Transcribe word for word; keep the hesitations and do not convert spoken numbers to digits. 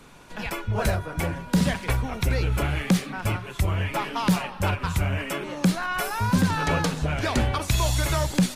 Yeah. Whatever, man. Check it, cool beat. Keep it swinging, uh-huh. Like that the same. Yo, I'm smoking herbal